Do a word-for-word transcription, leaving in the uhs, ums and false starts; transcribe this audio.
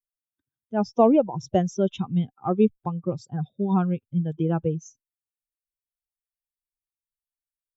There are stories about Spencer Chapman, Arif Pangras, and Ho Han Rich in the database.